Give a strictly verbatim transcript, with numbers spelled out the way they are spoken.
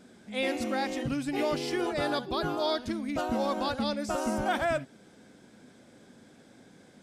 and scratching, losing your shoe and a button or two. He's poor but honest.